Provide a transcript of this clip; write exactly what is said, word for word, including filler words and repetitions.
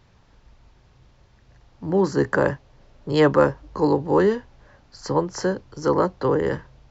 музыка небо голубое солнце золотое